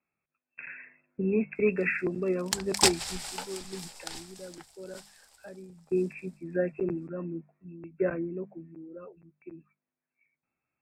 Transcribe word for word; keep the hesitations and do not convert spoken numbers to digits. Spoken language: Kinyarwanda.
Minisitiri Gashumba yavuze ko iki kigo nigitangira gukora hari byinshi kizakemura mu bijyanye no kuvura umutima